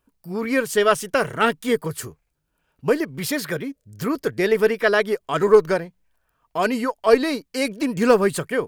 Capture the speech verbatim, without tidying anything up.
Courier सेवासित राँकिएको छु। मैले विशेष गरी द्रुत डेलिभरीका लागि अनुरोध गरेँ, अनि यो अहिल्यै एक दिन ढिलो भइसक्यो!